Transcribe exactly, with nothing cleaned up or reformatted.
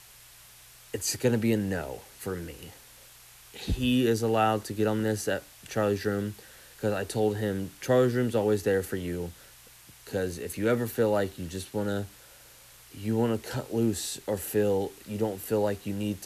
it's going to be a no for me. He is allowed to get on this at Charlie's Room because I told him Charlie's Room's always there for you, because if you ever feel like you just want to you want to cut loose or feel you don't feel like you need